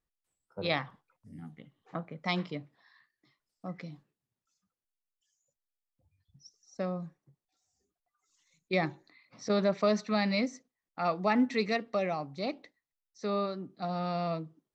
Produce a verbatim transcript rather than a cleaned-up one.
Correct. Yeah. Okay. Okay. Thank you. Okay. So, yeah. So the first one is uh, one trigger per object. So uh,